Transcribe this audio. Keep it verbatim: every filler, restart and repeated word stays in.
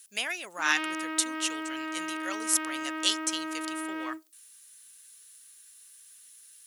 Mary arrived with her two children in the early spring of eighteen fifty-four.